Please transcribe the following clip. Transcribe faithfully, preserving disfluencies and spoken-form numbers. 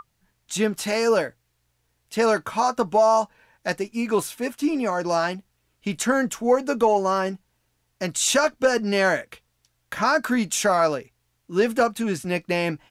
Jim Taylor. Taylor caught the ball at the Eagles' fifteen-yard line. He turned toward the goal line, and Chuck Bednarik, Concrete Charlie, lived up to his nickname